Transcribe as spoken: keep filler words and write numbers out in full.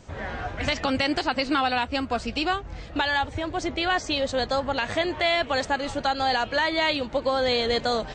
¿Estáis contentos? ¿Hacéis una valoración positiva? Valoración positiva, sí, sobre todo por la gente, por estar disfrutando de la playa y un poco de, de todo.